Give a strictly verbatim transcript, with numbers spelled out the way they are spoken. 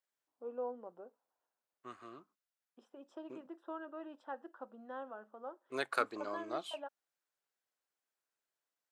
Öyle olmadı. Hı hı. İşte içeri girdik, sonra böyle içeride kabinler var falan. Ne kabini onlar? Mesela